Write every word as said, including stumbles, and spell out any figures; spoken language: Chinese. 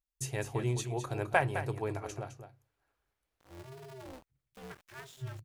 钱投进去，我可能半年都不会拿出来。